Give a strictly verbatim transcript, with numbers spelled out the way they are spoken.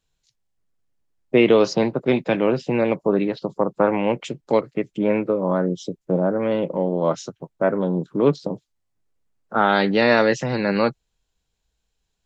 pero siento que el calor sí no lo podría soportar mucho porque tiendo a desesperarme o a sofocarme incluso. Ah, ya a veces en la noche.